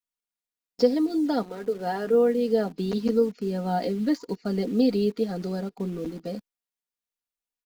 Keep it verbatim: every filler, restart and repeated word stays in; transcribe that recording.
ޖެހެމުންދާ މަޑު ވައިރޯޅީގައި ބީހިލުން ފިޔަވާ އެއްވެސް އުފަލެއް މި ރީތި ހަނދުވަރަކުން ނުލިބޭ